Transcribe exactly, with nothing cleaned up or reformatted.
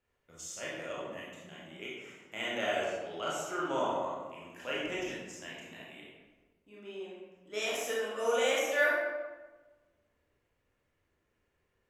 Psycho, nineteen ninety-eight, and as Lester Long in Clay Pigeons, nineteen ninety-eight. You mean Lester go Lester?